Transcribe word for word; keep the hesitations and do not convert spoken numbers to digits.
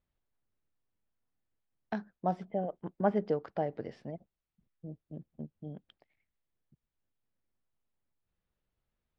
あ、混ぜて、混ぜておくタイプですね。うんうんうんうん。